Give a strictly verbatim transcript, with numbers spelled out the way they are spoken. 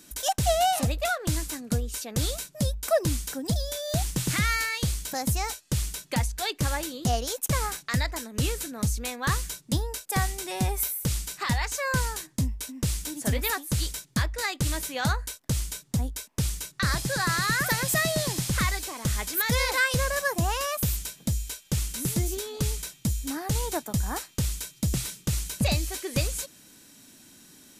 それでは皆さんご一緒にニッコニッコにはーい、プシュ賢い可愛いエリーチカ。あなたのミューズの推しメンはりんちゃんです。はらしょー、うんうん、それでは次アクアいきますよ。はい、アクアサンシャイン春から始まるスライドルブです。スリーマーメイドとか全速前進